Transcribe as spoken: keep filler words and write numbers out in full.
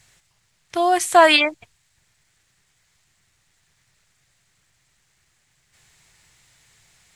Todo está bien.